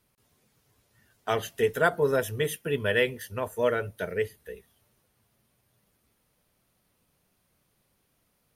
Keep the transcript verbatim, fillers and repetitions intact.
Els tetràpodes més primerencs no foren terrestres.